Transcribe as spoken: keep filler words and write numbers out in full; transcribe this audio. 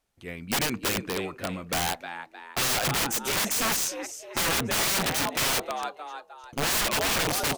game. You didn't think they were coming back. Uh, against Texas, they were bad.